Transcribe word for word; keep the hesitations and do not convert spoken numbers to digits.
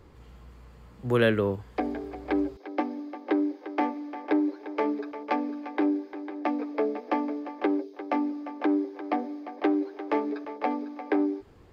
bulalo.